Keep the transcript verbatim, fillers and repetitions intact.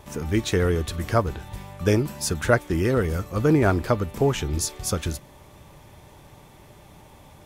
of each area to be covered. Then subtract the area of any uncovered portions, such as